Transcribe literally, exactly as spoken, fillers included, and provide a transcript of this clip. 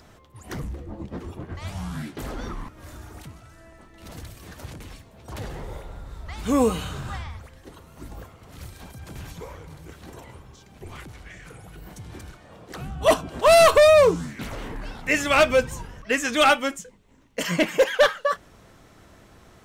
Whew. Oh, oh, this is what happens. This is what happens.